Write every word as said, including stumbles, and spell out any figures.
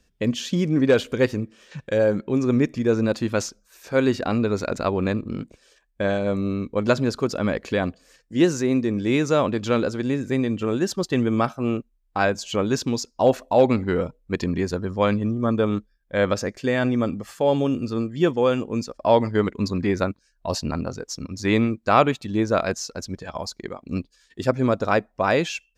entschieden widersprechen. Äh, unsere Mitglieder sind natürlich was völlig anderes als Abonnenten. Ähm, und lass mich das kurz einmal erklären. Wir sehen den Leser und den Journal- also wir sehen den Journalismus, den wir machen, als Journalismus auf Augenhöhe mit dem Leser. Wir wollen hier niemandem äh, was erklären, niemanden bevormunden, sondern wir wollen uns auf Augenhöhe mit unseren Lesern auseinandersetzen und sehen dadurch die Leser als, als Mitherausgeber. Und ich habe hier mal drei Beispiele